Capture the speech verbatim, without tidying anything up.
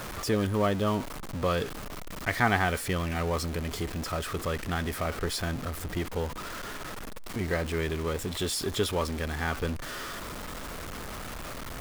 to and who I don't, but I kind of had a feeling I wasn't going to keep in touch with like ninety-five percent of the people we graduated with. It just it just wasn't going to happen.